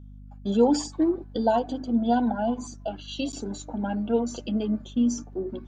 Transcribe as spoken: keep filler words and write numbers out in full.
Houston leitete mehrmals Erschießungskommandos in den Kiesgruben.